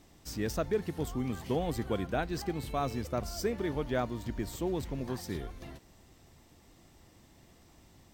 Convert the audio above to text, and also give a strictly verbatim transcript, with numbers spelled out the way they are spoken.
Se é saber que possuímos dons e qualidades que nos fazem estar sempre rodeados de pessoas como você.